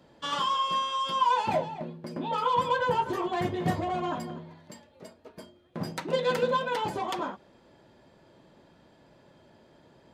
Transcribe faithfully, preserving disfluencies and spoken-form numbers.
Muhammadu Rasulullah bi ne korona ni ga du na me sokoma